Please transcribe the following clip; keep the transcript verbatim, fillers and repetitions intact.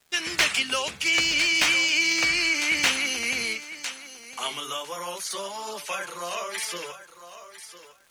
जिंदगी की I'm a lover also, fighter also.